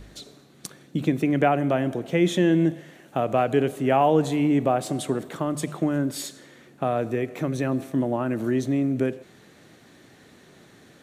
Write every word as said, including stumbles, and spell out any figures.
You can think about him by implication, uh, by a bit of theology, by some sort of consequence uh, that comes down from a line of reasoning. But